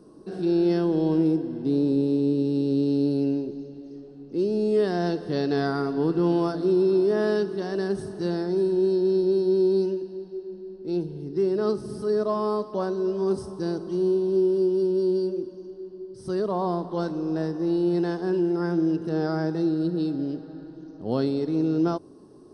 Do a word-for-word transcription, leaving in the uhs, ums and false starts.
في يوم الدين إياك نعبد وإياك نستعين اهدنا الصراط المستقيم صراط الذين أنعمت عليهم غير المغضوب